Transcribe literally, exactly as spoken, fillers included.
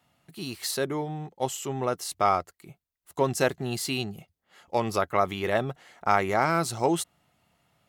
Takých sedm, osm let zpátky, v koncertní síni. On za klavírem a já s host...